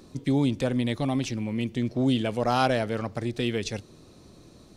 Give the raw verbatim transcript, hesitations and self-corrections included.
In più in termini economici, in un momento in cui lavorare e avere una partita I V A è certamente